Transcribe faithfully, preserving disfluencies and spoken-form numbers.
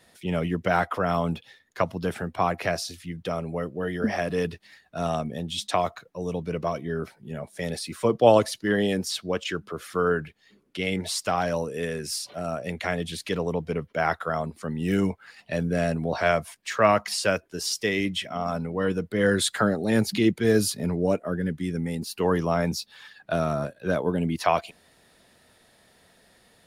you know, your background, a couple different podcasts if you've done, where, where you're headed, um, and just talk a little bit about your, you know, fantasy football experience, what your preferred game style is, uh, and kind of just get a little bit of background from you. And then we'll have Truck set the stage on where the Bears' current landscape is and what are going to be the main storylines uh, that we're going to be talking